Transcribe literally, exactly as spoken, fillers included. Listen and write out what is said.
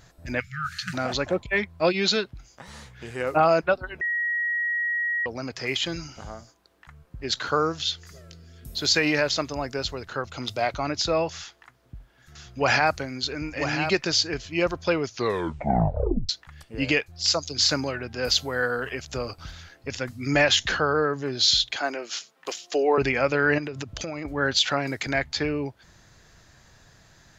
and it worked. And I was like, okay, I'll use it. Yep. Uh, another limitation uh-huh. is curves. So say you have something like this where the curve comes back on itself. What happens, and, and what you hap get this, if you ever play with the, yeah. you get something similar to this where if the, if the mesh curve is kind of before the other end of the point where it's trying to connect to,